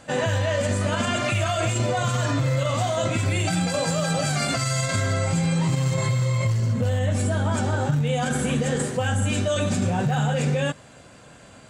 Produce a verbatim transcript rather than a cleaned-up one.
Bésame así despacito y alarga.